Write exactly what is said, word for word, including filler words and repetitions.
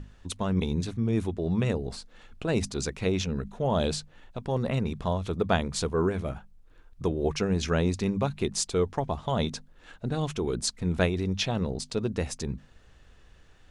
by means of movable mills, placed as occasion requires, upon any part of the banks of a river. The water is raised in buckets to a proper height, and afterwards conveyed in channels to the destined.